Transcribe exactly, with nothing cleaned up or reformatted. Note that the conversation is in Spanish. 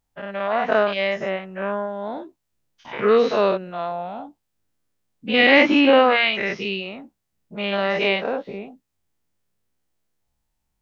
no, siete, no. Ruso, no. Viene siglo veinte, sí. mil novecientos, sí.